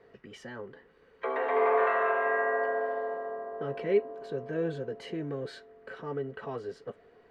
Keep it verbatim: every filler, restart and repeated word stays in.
hippie sound. Okay, so those are the two most common causes of